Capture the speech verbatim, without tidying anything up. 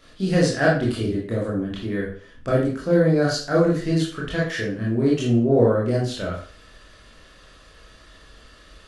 He has abdicated government here by declaring us out of his protection and waging war against us.